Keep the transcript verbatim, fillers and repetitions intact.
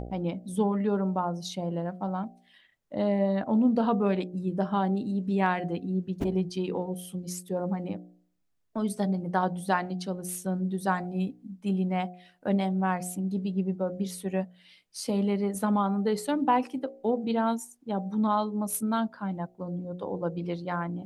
Hani zorluyorum bazı şeylere falan. Eee, onun daha böyle iyi, daha hani iyi bir yerde, iyi bir geleceği olsun istiyorum. Hani o yüzden hani daha düzenli çalışsın, düzenli diline önem versin gibi gibi böyle bir sürü şeyleri zamanında istiyorum. Belki de o biraz ya bunalmasından kaynaklanıyor da olabilir yani.